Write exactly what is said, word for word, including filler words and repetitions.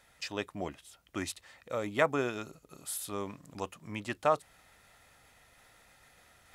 человек молится. То есть я бы с вот медитацией